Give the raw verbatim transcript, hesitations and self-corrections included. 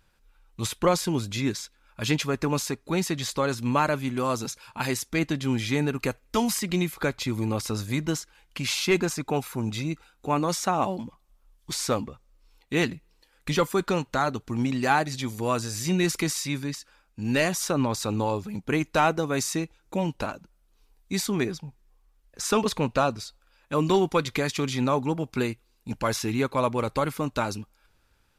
Nos próximos dias, a gente vai ter uma sequência de histórias maravilhosas a respeito de um gênero que é tão significativo em nossas vidas que chega a se confundir com a nossa alma, o samba. Ele, que já foi cantado por milhares de vozes inesquecíveis, nessa nossa nova empreitada vai ser contado. Isso mesmo. Sambas Contados é o novo podcast original Globoplay, em parceria com a Laboratório Fantasma.